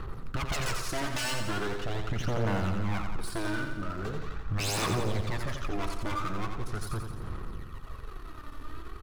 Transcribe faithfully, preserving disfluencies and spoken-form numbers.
دو تا سیب داره که یکیش رو معکوسه بله و اون یکی اسمش توماس باخه معکوس اسمش